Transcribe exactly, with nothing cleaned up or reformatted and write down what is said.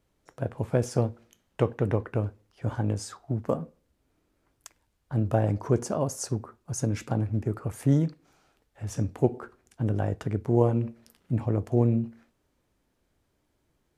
bei Professor Doktor Doktor Johannes Huber. Anbei ein kurzer Auszug aus seiner spannenden Biografie. Er ist in Bruck an der Leitha geboren, in Hollabrunn.